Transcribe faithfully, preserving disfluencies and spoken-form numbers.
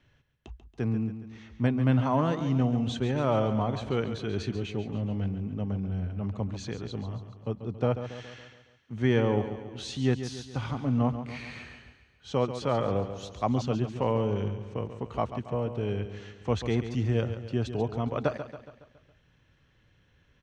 Den, man, man havner i nogle svære markedsføringssituationer, når man, når man, når man komplicerer det så meget. Og, og der vil jeg jo sige, at der har man nok solgt sig eller strammet sig lidt for, øh, for, for kraftigt for at, øh, for at skabe de her, de her store kampe. Og der,